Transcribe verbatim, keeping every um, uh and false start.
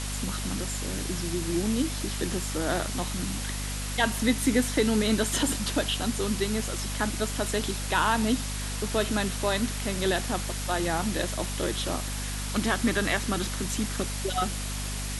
Jetzt macht man das äh, sowieso nicht. Ich finde das äh, noch ein ganz witziges Phänomen, dass das in Deutschland so ein Ding ist. Also ich kannte das tatsächlich gar nicht, bevor ich meinen Freund kennengelernt habe vor zwei Jahren. Der ist auch Deutscher. Und der hat mir dann erstmal das Prinzip von dieser